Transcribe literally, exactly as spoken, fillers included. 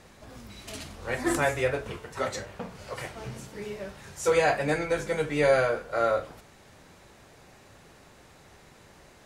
Right beside the other paper tiger. Gotcha. Okay. One's for you. So yeah, and then there's going to be a, a